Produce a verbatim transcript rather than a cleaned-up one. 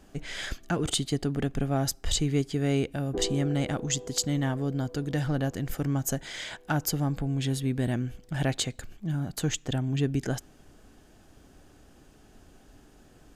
A určitě to bude pro vás přívětivý, příjemný a užitečný návod na to, kde hledat informace a co vám pomůže s výběrem hraček, což teda může být